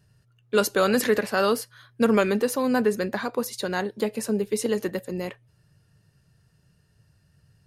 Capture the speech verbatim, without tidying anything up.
Los peones retrasados normalmente son una desventaja posicional ya que son difíciles de defender.